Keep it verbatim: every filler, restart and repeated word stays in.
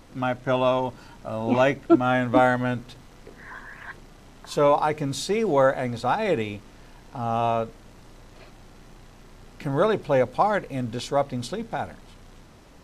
my pillow, uh, like my environment. So I can see where anxiety uh, can really play a part in disrupting sleep patterns.